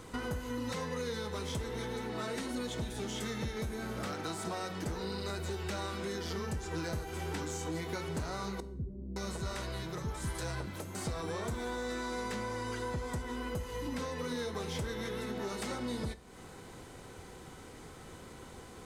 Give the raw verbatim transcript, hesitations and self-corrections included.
Добрые, большие, мои зрачки все шире. Когда смотрю на тебя, вижу взгляд. Пусть никогда глаза не грустят собой. Добрые, большие глаза мне не